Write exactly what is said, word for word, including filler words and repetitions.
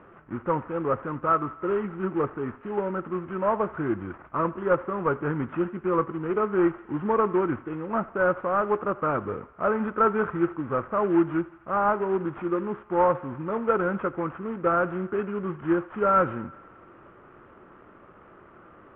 Estão sendo assentados três vírgula seis quilômetros de novas redes. A ampliação vai permitir que, pela primeira vez, os moradores tenham acesso à água tratada. Além de trazer riscos à saúde, a água obtida nos poços não garante a continuidade em períodos de estiagem.